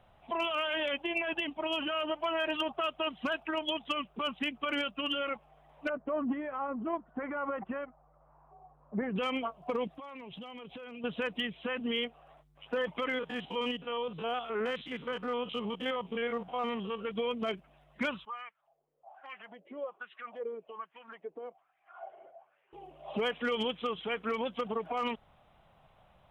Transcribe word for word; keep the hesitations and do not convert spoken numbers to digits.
Един на един продължава да бъде резултатът след Любоцов спаси първият удар на този Анзук. Сега вече виждам Рупанов номер седемдесет и седем ще е първият изпълнител за Левски. След Любоцов отива при Рупанов, за да го накъсва. Може би чувате скандирането на публиката. След Любоцов, след Любоцов, Рупанов